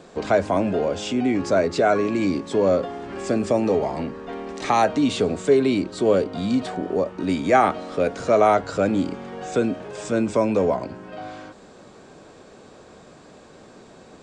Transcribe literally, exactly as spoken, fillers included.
太房伯希律在加利利做分封的王，他弟兄腓力做以土、里亚和特拉可尼分分封的王。